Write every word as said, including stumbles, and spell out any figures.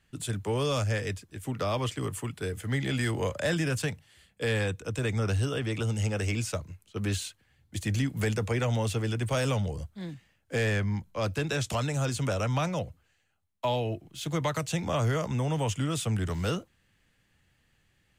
til både at have et, et fuldt arbejdsliv, et fuldt uh, familieliv og alle de der ting. Uh, og det er ikke noget, der hedder i virkeligheden, hænger det hele sammen. Så hvis, hvis dit liv vælter på et område, så vælter det på alle områder. Mm. Uh, og den der strømning har ligesom været der i mange år. Og så kunne jeg bare godt tænke mig at høre om nogle af vores lyttere, som lytter med,